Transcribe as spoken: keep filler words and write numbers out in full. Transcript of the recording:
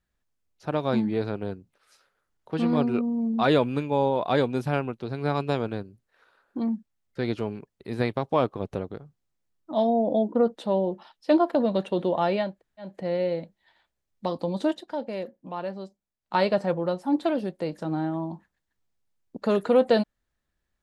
살아가기 음, 위해서는 코시마를 음, 아예 없는 거, 아예 없는 삶을 또 생각한다면은 음. 되게 좀 인생이 빡빡할 것 같더라고요. 어, 어, 그렇죠. 생각해보니까 저도 아이한테 막 너무 솔직하게 말해서 아이가 잘 몰라서 상처를 줄 때 있잖아요. 그, 그럴 땐